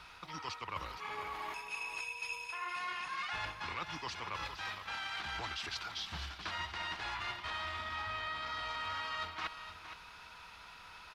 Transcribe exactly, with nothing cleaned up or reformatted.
Ràdio Costa Brava. Ràdio Costa Brava. Bones festes.